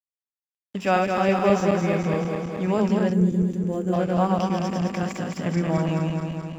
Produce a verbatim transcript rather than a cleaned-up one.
If your fire was agreeable, you won't even need to bother barbecues and custards every morning.